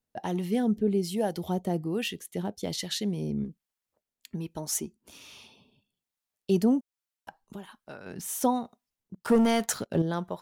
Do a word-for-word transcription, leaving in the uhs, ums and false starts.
à lever un peu les yeux à droite, à gauche, et cetera, puis à chercher mes, mmh, mes pensées. Et donc, voilà, heu, sans connaître l'import